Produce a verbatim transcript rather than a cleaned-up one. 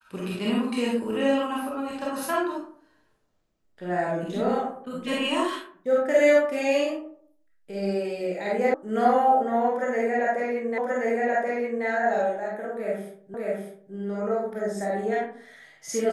porque tenemos que descubrir de alguna forma qué está pasando. Claro, ¿Y yo, tú qué harías? yo creo que eh, haría, no, no prendería la tele, no prendería la tele ni nada, la verdad creo que, que no lo pensaría, sino